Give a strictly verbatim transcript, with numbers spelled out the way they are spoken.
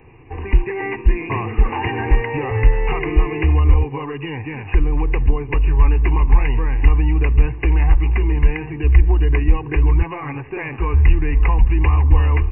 Chilling with the boys, but you running through my brain. Loving you the best thing that happened to me, man. See the people that they up, they gon' never understand. Cause you, they complete my world.